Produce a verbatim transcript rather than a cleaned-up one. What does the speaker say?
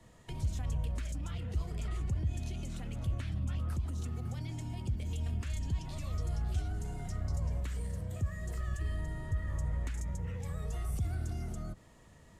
Bitches trying to get lit, my dude. And one of the chickens trying to get in my cool. Cause you were one in a million, there ain't no man like you.